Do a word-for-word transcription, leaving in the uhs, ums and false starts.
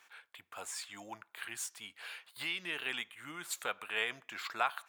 die Passion Christi, jene religiös verbrämte Schlacht